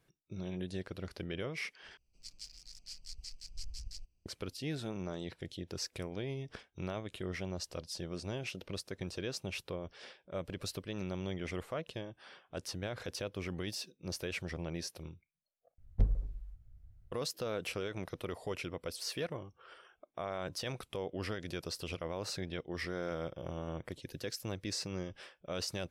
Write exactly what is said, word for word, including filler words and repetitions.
людей, которых ты берешь, экспертизу, на их какие-то скиллы, навыки уже на старте. И вы знаешь, это просто так интересно, что при поступлении на многие журфаки от тебя хотят уже быть настоящим журналистом. Просто человеком, который хочет попасть в сферу, а тем, кто уже где-то стажировался, где уже э, какие-то тексты написаны, э, снят